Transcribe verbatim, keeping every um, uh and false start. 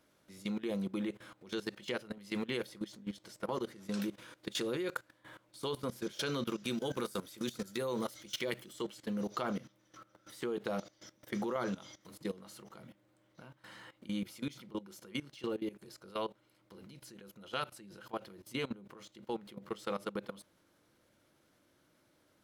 земли, они были уже запечатаны в земле, а Всевышний лишь доставал их из земли, то человек создан совершенно другим образом. Всевышний сделал нас печатью собственными руками. Все это фигурально он сделал нас руками. Да? И Всевышний благословил человека и сказал плодиться и размножаться, и захватывать землю. Помните, мы в прошлый раз об этом